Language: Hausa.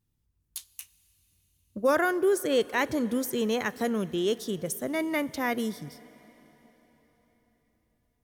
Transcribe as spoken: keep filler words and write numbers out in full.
Goron Dutse ƙaton dutse ne a Kano da yake da sanannen tarihi.